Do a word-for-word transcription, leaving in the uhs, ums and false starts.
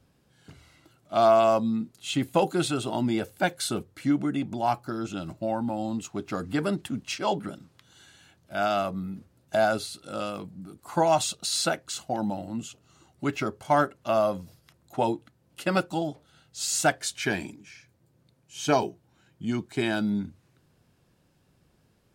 Um, she focuses on the effects of puberty blockers and hormones, which are given to children um, as uh, cross-sex hormones, which are part of, quote, chemical sex change. So you can